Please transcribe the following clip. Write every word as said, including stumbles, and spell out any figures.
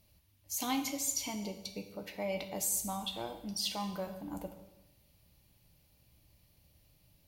Scientists tended to be portrayed as smarter and stronger than other